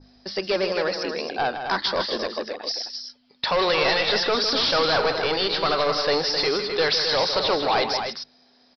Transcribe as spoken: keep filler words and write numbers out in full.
It's the giving and the receiving of actual physical gifts. Totally, and it just goes to show that within each one of those things, too, there's still such a wide